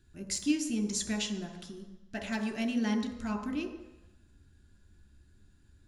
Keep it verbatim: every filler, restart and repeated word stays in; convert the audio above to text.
Excuse the indiscretion, Marquis, but have you any landed property?